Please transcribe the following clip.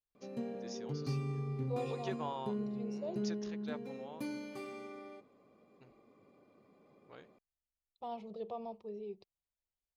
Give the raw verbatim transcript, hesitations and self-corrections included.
Des séances aussi. Moi, ok, ben, c'est très clair pour moi. Ouais. Enfin, je voudrais pas m'imposer et tout.